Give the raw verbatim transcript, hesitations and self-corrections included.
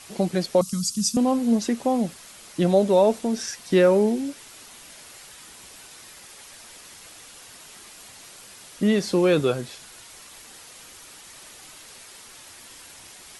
com o principal que eu esqueci o nome, não sei como. Irmão do Alphonse, que é o. Isso, o Edward.